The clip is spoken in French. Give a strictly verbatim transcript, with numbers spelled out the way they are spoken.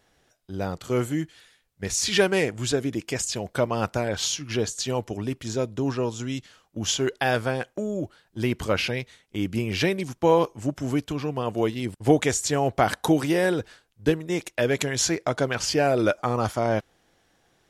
l'entrevue. Mais si jamais vous avez des questions, commentaires, suggestions pour l'épisode d'aujourd'hui ou ceux avant ou les prochains, eh bien, gênez-vous pas, vous pouvez toujours m'envoyer vos questions par courriel. Dominique avec un C à commercial en affaires